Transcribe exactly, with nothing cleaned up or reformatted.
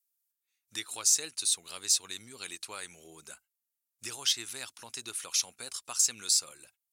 Des croix celtes sont gravées sur les murs et les toits émeraudes. Des rochers verts plantés de fleurs champêtres parsèment le sol.